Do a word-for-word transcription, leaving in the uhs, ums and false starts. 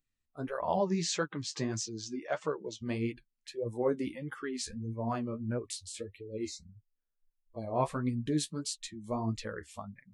Under all these circumstances, the effort was made to avoid the increase in the volume of notes in circulation by offering inducements to voluntary funding.